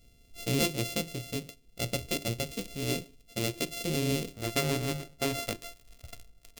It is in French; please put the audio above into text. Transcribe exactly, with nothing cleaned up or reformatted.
Émettre des scientifiques, en particulier sur la toxicologie des énergies contraintes.